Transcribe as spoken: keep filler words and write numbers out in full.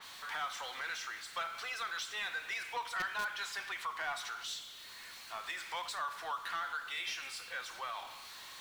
pastoral ministries. But please understand that these books are not just simply for pastors. Uh, these books are for congregations as well.